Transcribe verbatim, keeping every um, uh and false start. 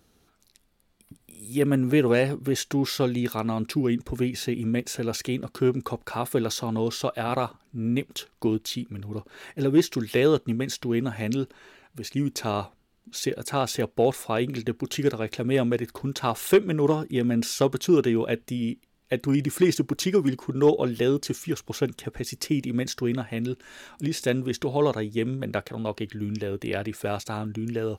Jamen ved du hvad, hvis du så lige render en tur ind på W C imens, eller skal ind og købe en kop kaffe eller sådan noget, så er der nemt gået ti minutter. Eller hvis du lader den, imens du er inde og handle, hvis lige vi tager, ser, tager og ser bort fra enkelte butikker, der reklamerer med, at det kun tager fem minutter, jamen så betyder det jo, at, de, at du i de fleste butikker vil kunne nå at lade til firs procent kapacitet, imens du er inde og handle. Og lige stand, hvis du holder dig hjemme, men der kan du nok ikke lynlade, det er de færreste, der har en lynlader,